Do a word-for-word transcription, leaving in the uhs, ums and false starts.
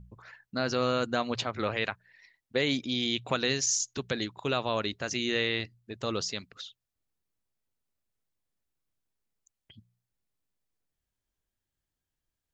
No, eso da mucha flojera. Ve, y y ¿cuál es tu película favorita así de, de todos los tiempos?